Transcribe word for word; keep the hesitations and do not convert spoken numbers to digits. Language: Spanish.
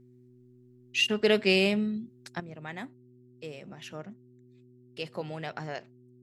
Yo creo que mm, a mi hermana eh, mayor, que es como una. A ver,